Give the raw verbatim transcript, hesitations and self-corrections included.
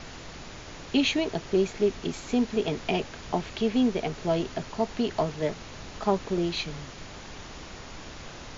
Issuing a payslip is simply an act of giving the employee a copy of the calculation.